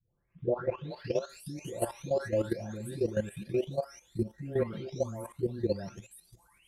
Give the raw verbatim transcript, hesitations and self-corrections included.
Wahrscheinlich wächst diese Achtheit, weil sie an der niederländischen Oper, der früheren Opernhausfilm gelangt.